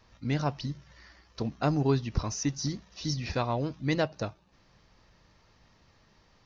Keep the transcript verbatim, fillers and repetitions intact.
Mérapi tombe amoureuse du prince Séti, fils du pharaon Ménapta.